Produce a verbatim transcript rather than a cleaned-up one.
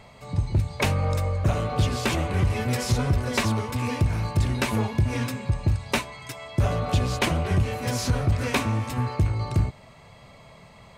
I'm just trying to give you something spooky. I do for you. I'm just trying to give you something.